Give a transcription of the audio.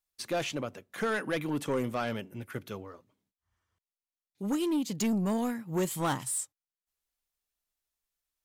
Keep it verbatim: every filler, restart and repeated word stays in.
discussion about the current regulatory environment in the crypto world. We need to do more with less.